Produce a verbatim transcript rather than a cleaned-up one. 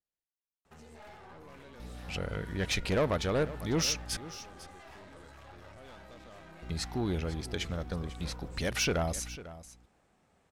że jak się kierować, ale już lotnisku, jeżeli jesteśmy na tym lotnisku pierwszy raz,